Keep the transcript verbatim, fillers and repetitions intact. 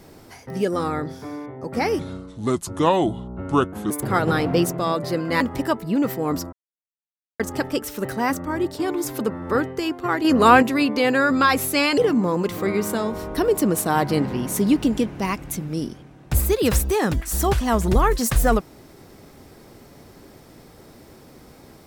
The alarm. Okay. Let's go. Breakfast. Carline baseball, gymnastics, pick up uniforms. Cupcakes for the class party, candles for the birthday party, laundry, dinner, my san. Need a moment for yourself? Come into Massage Envy so you can get back to me. City of STEM, SoCal's largest celebration.